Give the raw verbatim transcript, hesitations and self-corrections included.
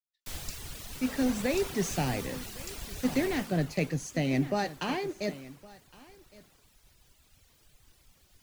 because they've decided that they're not going to take a stand. But I'm at